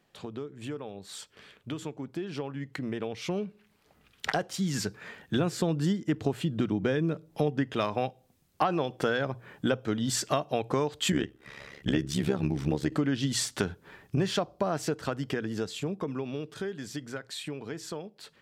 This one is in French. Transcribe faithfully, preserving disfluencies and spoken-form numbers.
de violence. De son côté, Jean-Luc Mélenchon attise l'incendie et profite de l'aubaine en déclarant à Nanterre, la police a encore tué. Les divers mouvements écologistes n'échappent pas à cette radicalisation, comme l'ont montré les exactions récentes